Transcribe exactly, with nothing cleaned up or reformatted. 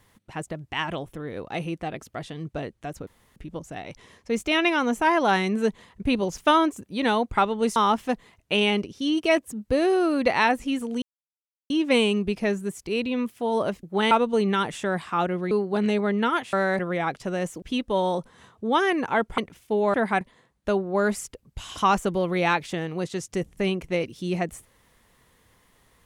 has to battle through. I hate that expression, but that's what people say. So he's standing on the sidelines, people's phones, you know, probably off, and he gets booed as he's leaving because the stadium full of when probably not sure how to re- when they were not sure to react to this. People, one, are for had the worst possible reaction, was just to think that he had